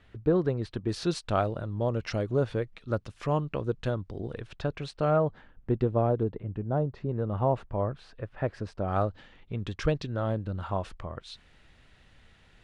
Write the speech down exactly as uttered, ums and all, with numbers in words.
The building is to be systyle and monotriglyphic. Let the front of the temple, if tetrastyle, be divided into nineteen and a half parts, if hexastyle, into twenty-nine and a half parts.